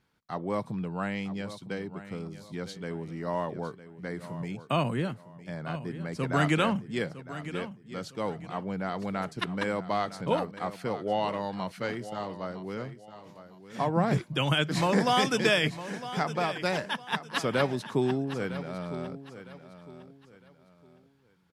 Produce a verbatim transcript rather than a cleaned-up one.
I welcomed the rain yesterday the rain because yesterday, yesterday was a yard work day for me. Oh yeah, and I oh, didn't yeah. make so it. So bring out it on. There. Yeah, so bring it on. Let's go. I went out. I went out to the mailbox and oh. I, I felt water on my face. I was like, well, all right. Don't have to mow the lawn today. How about that? So that was cool, and. Uh,